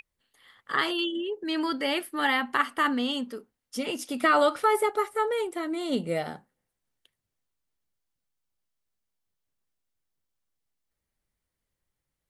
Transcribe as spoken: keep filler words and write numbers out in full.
Aí me mudei, fui morar em apartamento. Gente, que calor que faz em apartamento, amiga.